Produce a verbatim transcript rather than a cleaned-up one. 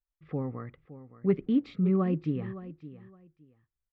forward with each new idea.